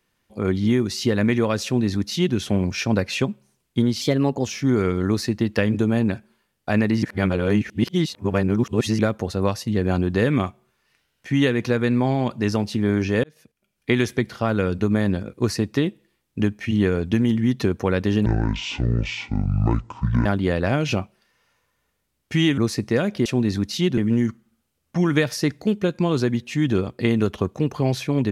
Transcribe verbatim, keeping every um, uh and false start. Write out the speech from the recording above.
euh, lié aussi à l'amélioration des outils de son champ d'action. Initialement conçu, euh, l'O C T Time Domain analyse à l'œil, là pour savoir s'il y avait un œdème. Puis avec l'avènement des anti-V E G F et le Spectral Domain O C T, depuis euh, deux mille huit pour la dégénérescence maculaire liée à l'âge. Puis l'O C T A, qui est des outils, est venu bouleverser complètement nos habitudes et notre compréhension des